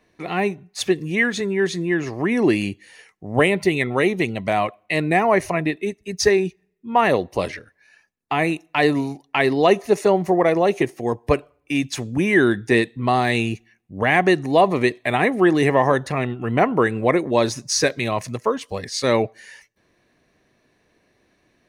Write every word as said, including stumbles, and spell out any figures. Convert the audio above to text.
I spent years and years and years really ranting and raving about, and now I find it, it it's a mild pleasure. I I I like the film for what I like it for, but it's weird that my rabid love of it, and I really have a hard time remembering what it was that set me off in the first place. So